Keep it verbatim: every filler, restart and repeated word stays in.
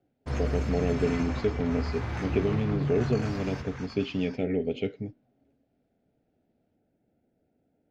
Fakat morallerinin yüksek olması, Makedonya'nın zor zamanlar atlatması için yeterli olacak mı?